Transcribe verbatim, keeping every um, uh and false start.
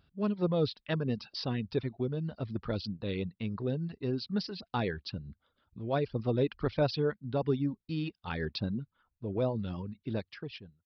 One of the most eminent scientific women of the present day in England is Missus Ayrton, the wife of the late Professor W E Ayrton, the well-known electrician.